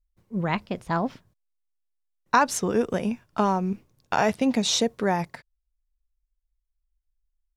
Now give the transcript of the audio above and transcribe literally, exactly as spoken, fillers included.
wreck itself? Absolutely. Um, I think a shipwreck